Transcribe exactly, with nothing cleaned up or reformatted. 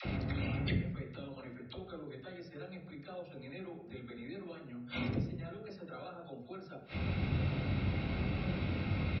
El jefe de Estado manifestó que los detalles serán explicados en enero del venidero año y señaló que se trabaja con fuerza.